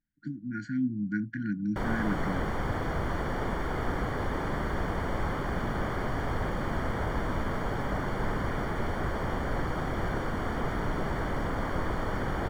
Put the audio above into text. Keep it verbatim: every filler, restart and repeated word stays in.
más abundante en la atmósfera de la Tierra.